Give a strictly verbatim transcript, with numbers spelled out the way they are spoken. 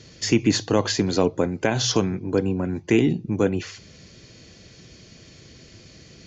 Els municipis pròxims al pantà són Benimantell, Benifallet,